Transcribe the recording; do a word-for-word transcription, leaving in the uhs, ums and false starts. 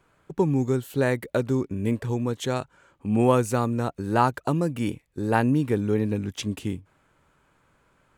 ꯑꯇꯣꯞꯄ ꯃꯨꯘꯜ ꯐ꯭ꯂꯦꯒ ꯑꯗꯨ ꯅꯤꯡꯊꯧꯃꯆꯥ ꯃꯨꯑꯥꯖꯖꯝꯅ ꯂꯥꯈ ꯑꯃꯒꯤ ꯂꯥꯟꯃꯤꯒ ꯂꯣꯏꯅꯅ ꯂꯨꯆꯤꯡꯈꯤ꯫